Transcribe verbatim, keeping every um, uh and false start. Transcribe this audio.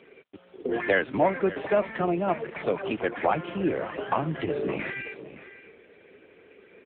There's more good stuff coming up, so keep it right here on Disney.